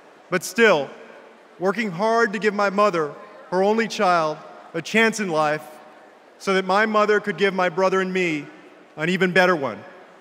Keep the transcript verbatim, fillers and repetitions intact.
But still, working hard to give my mother, her only child, a chance in life so that my mother could give my brother and me an even better one.